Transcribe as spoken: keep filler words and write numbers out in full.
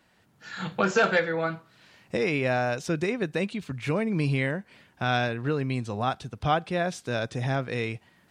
What's up, everyone? Hey, uh, so David, thank you for joining me here. Uh, it really means a lot to the podcast uh, to have a